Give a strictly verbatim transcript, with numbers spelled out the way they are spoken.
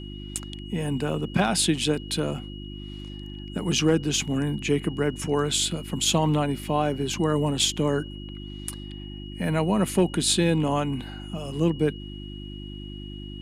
And uh, the passage that uh, that was read this morning, Jacob read for us uh, from Psalm ninety-five, is where I want to start. And I want to focus in on a little bit